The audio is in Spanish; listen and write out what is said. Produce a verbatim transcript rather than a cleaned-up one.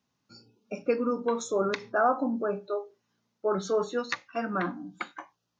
Este grupo solo estaba compuesto por socios germanos.